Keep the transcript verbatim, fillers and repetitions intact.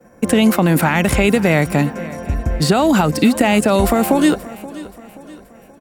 verbetering van hun vaardigheden werken. Zo houdt u tijd over voor uw